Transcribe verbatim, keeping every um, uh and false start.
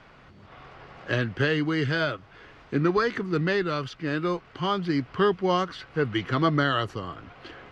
And pay we have. In the wake of the Madoff scandal, Ponzi perp walks have become a marathon.